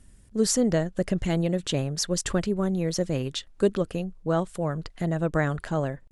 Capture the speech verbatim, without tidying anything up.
Lucinda, the companion of James, was twenty-one years of age, good-looking, well-formed, and of a brown color.